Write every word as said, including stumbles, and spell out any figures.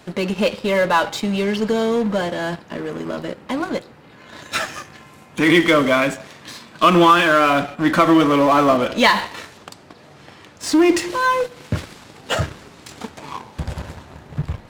a big hit here about two years ago, but uh, I really love it. I love it. There you go, guys. Unwind or uh, recover with little. I love it. Yeah. Sweet. Bye.